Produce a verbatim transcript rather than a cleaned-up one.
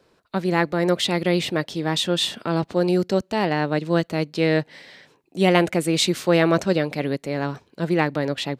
A világbajnokságra is meghívásos alapon jutottál el, vagy volt egy jelentkezési folyamat? Hogyan kerültél a, a világbajnokság